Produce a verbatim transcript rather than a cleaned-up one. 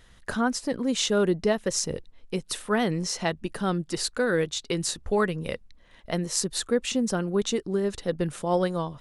constantly showed a deficit, its friends had become discouraged in supporting it, and the subscriptions on which it lived had been falling off.